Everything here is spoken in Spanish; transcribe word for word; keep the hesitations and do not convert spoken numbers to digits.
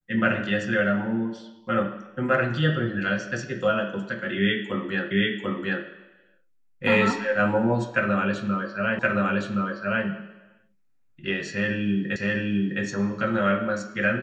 En Barranquilla celebramos, bueno, en Barranquilla, pero en general es casi que toda la costa Caribe colombiana. Caribe colombiana. Eh, Ajá. celebramos carnavales una vez al año. Carnavales una vez al año. Y es el, es el, el segundo carnaval más grande